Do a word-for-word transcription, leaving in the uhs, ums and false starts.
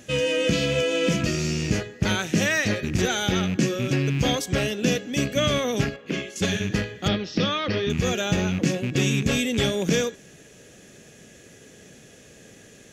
I had a job, but the boss man let me go. He said, I'm sorry, but I won't be needing your help.